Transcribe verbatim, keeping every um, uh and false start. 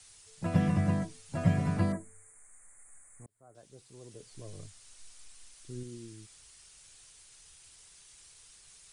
I'll try that just a little bit slower. Three.